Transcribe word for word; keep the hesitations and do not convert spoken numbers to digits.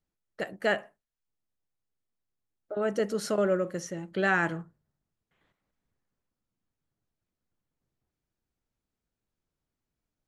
Ca- ca- O vete tú solo, lo que sea, claro.